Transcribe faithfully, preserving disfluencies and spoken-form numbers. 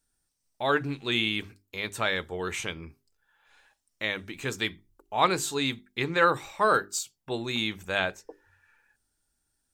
ardently anti-abortion, and because they honestly, in their hearts, believe that